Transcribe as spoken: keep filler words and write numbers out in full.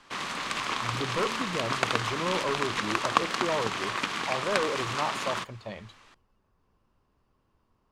The book begins with a general overview of ichthyology, although it is not self-contained.